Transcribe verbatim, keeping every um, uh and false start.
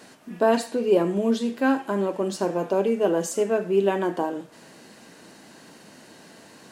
Va estudiar música en el conservatori de la seva vila natal.